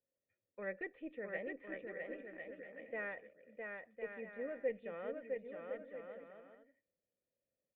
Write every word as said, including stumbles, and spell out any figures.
or a good teacher of any kind, that that if you do a good job, a good job, job,